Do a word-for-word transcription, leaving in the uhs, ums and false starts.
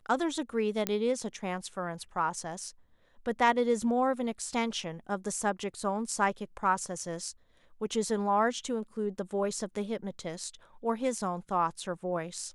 Others agree that it is a transference process, but that it is more of an extension of the subject's own psychic processes, which is enlarged to include the voice of the hypnotist or his own thoughts or voice.